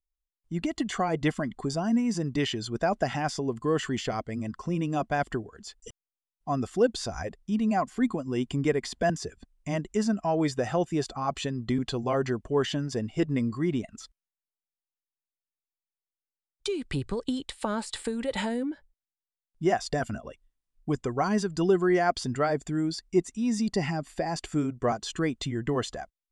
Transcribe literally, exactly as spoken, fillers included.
You get to try different cuisines and dishes without the hassle of grocery shopping and cleaning up afterwards. On the flip side, eating out frequently can get expensive and isn't always the healthiest option due to larger portions and hidden ingredients. Do people eat fast food at home? Yes, definitely. With the rise of delivery apps and drive-thrus, it's easy to have fast food brought straight to your doorstep.